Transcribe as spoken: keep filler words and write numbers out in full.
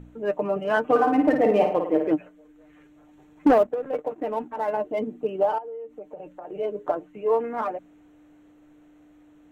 De comunidad solamente tenía asociación. Nosotros le cogemos para las entidades, Secretaría de Educación, a la